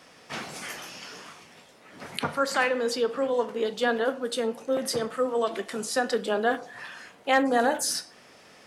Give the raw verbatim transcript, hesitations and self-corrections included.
Our first item is the approval of the agenda, which includes the approval of the consent agenda and minutes.